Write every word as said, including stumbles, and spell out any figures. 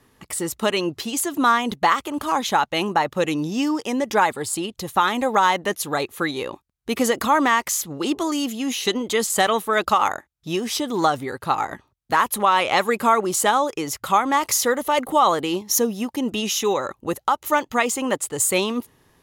is putting peace of mind back in car shopping by putting you in the driver's seat to find a ride that's right for you. Because at CarMax, we believe you shouldn't just settle for a car. You should love your car. That's why every car we sell is CarMax certified quality, so you can be sure with upfront pricing that's the same